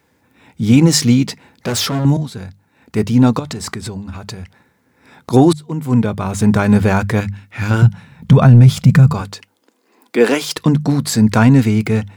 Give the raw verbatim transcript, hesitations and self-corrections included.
Jenes Lied, das schon Mose, der Diener Gottes, gesungen hatte. Groß und wunderbar sind deine Werke, Herr, du allmächtiger Gott. Gerecht und gut sind deine Wege,